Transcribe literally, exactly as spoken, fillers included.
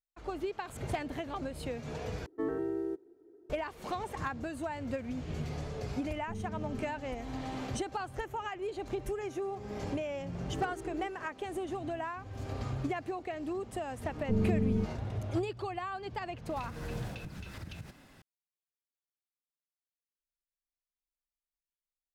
Sarkozy parce que c'est un très grand monsieur. Et la France a besoin de lui. Il est là, cher à mon cœur, et je pense très fort à lui, je prie tous les jours, mais je pense que même à quinze jours de là, il n'y a plus aucun doute, ça peut être que lui. Nicolas, on est avec toi.